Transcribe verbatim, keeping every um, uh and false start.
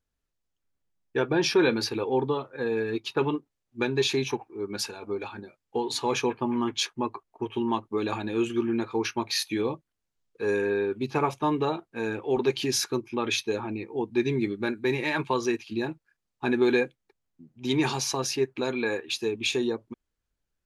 Ya ben şöyle mesela orada e, kitabın bende şeyi çok e, mesela böyle hani o savaş ortamından çıkmak, kurtulmak böyle hani özgürlüğüne kavuşmak istiyor. E, bir taraftan da e, oradaki sıkıntılar işte hani o dediğim gibi ben beni en fazla etkileyen hani böyle dini hassasiyetlerle işte bir şey yapmak